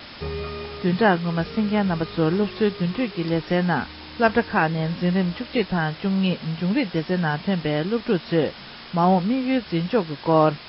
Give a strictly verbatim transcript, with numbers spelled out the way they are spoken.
Dunja ngoma singya nabazo lupsu dunju gilese na labda kanen zinrim chukji tan jungi njungri dese na tembe lupju zi mao miyu zinjo gukor